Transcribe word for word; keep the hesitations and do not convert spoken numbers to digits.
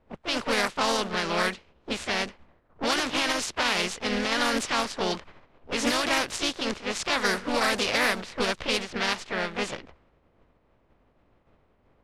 "Think we are followed, my lord," he said. "One of Hanno's spies in Manon's household is no doubt seeking to discover who are the Arabs who have paid his master a visit."